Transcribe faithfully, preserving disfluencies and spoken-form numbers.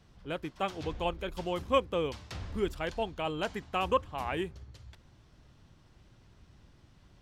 และติดตั้งอุปกรณ์การขโมยเพิ่มเติมเพื่อใช้ป้องกันและติดตามรถหาย